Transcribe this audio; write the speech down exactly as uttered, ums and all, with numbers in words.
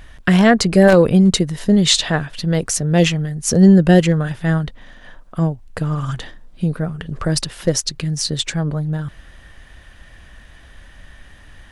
I had to go into the finished half to make some measurements, and in the bedroom I found... Oh, God, he groaned and pressed a fist against his trembling mouth.